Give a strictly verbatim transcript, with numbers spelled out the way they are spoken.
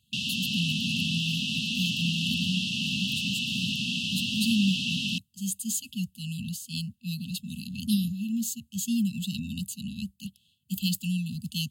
Siis tässäkin, että on ollut siinä Oikolassa Moraavia ohjelmassa, ja siinä usein monet sanoo, että, että heistä on ollut joku tietty